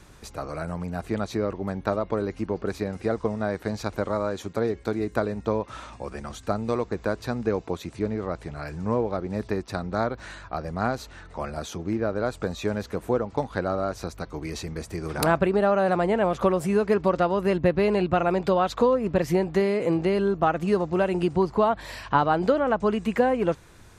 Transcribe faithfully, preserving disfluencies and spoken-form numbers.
Estado. La nominación ha sido argumentada por el equipo presidencial con una defensa cerrada de su trayectoria y talento o denostando lo que tachan de oposición irracional. El nuevo gabinete echa a andar, además, con la subida de las pensiones que fueron congeladas hasta que hubiese investidura. A primera hora de la mañana hemos conocido que el portavoz del P P en el Parlamento Vasco y presidente del Partido Popular en Guipúzcoa abandona la política y los